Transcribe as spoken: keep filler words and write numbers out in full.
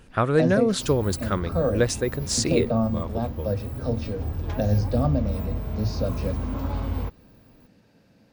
How do they know a storm is coming unless they can see it? On black budget culture that has dominated this subject.